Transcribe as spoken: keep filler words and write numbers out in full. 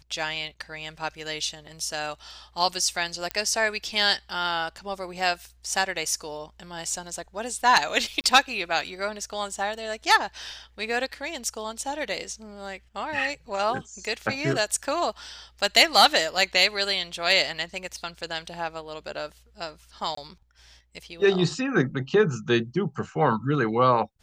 giant Korean population, and so all of his friends are like, oh, sorry, we can't uh, come over, we have Saturday school. And my son is like, what is that? What are you talking about? You're going to school on Saturday? They're like, yeah, we go to Korean school on Saturdays. And I'm like, all right, well, It's, good for I you, feel that's cool. But they love it, like they really enjoy it, and I think it's fun for them to have a little bit of, of home, if you yeah, you will. see the, the kids, they do perform really well